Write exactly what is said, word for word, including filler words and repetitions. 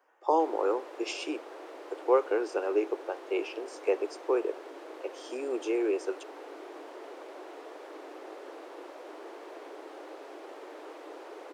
Palm oil is cheap, but workers on illegal plantations get exploited, and huge areas of